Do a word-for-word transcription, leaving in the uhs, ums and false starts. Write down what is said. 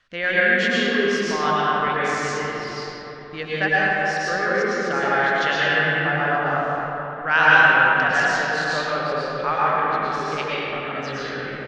They are usually the spawn of great cities, the effect of spurious desires generated by love, rather than the desperate struggles of poverty to escape from misery.